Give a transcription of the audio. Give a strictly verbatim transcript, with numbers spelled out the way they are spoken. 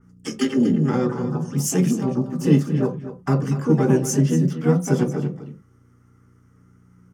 Euh, fruits secs, j'aime beaucoup, tu sais, les trucs genre abricot, banane séchée, des trucs là, ça j'aime pas, j'aime pas.